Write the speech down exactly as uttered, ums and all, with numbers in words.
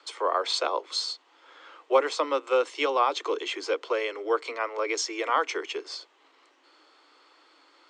for ourselves? What are some of the theological issues at play in working on legacy in our churches?